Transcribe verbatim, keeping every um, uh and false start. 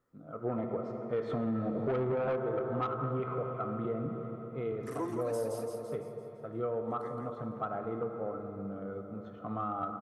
RuneQuest es un juego de los más viejos también. Eh, salió, sí, salió más o menos en paralelo con, eh, ¿cómo se llama?